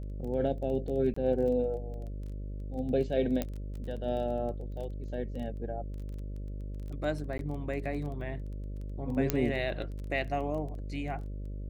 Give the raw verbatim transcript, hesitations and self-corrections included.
वड़ा पाव तो इधर मुंबई साइड में ज़्यादा, तो साउथ की साइड से हैं फिर आप? बस भाई मुंबई का ही हूँ मैं, मुंबई मुंबई में से ही ही? रह पैदा हुआ हूँ जी हाँ।